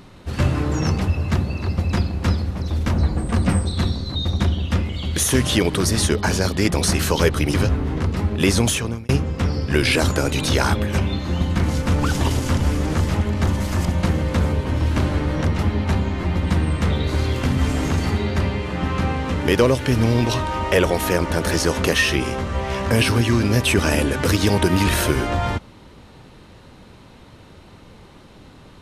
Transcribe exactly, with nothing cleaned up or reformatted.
Ceux qui ont osé se hasarder dans ces forêts primitives les ont surnommés le jardin du diable. Mais dans leur pénombre, elles renferment un trésor caché, un joyau naturel brillant de mille feux.